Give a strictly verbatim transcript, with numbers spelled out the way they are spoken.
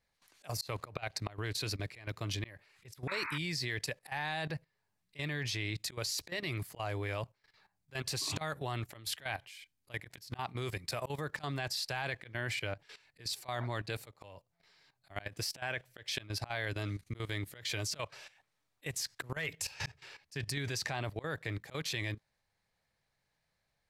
I'll still go back to my roots as a mechanical engineer. It's way easier to add energy to a spinning flywheel than to start one from scratch. Like if it's not moving, to overcome that static inertia is far more difficult. All right. The static friction is higher than moving friction. And so it's great to do this kind of work and coaching. And